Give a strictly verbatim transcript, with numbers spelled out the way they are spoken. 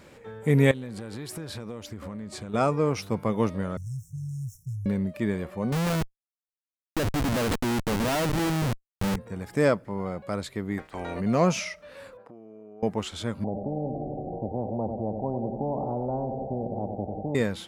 Είναι οι Έλληνες τζαζίστες εδώ στη Φωνή της Ελλάδος, στο παγκόσμιο ελληνική διαφωνία. Για αυτή την Παρασκευή το βράδυ, η τελευταία Παρασκευή του μηνός, που όπως σας έχουμε πει, θα έχουμε αστιακό υλικό αλλά και απευθείας